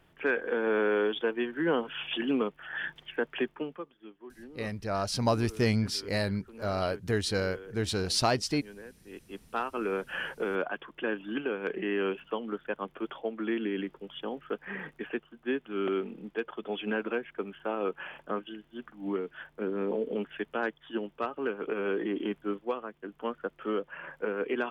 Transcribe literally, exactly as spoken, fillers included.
Uh, j'avais vu un film qui s'appelait Pump Up the Volume. And uh, some other things, and uh, there's a there's a side state. Et parle euh, à toute la ville et euh, semble faire un peu trembler les, les consciences. Et cette idée de d'être dans une adresse comme ça euh, invisible où euh, on, on ne sait pas à qui on parle euh, et, et de voir à quel point ça peut euh, élargir